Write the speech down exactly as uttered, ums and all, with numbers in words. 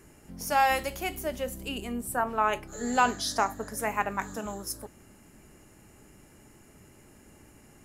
So the kids are just eating some like lunch stuff because they had a McDonald's.